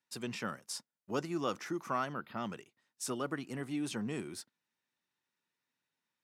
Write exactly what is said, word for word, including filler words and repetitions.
of insurance. Whether you love true crime or comedy, celebrity interviews or news,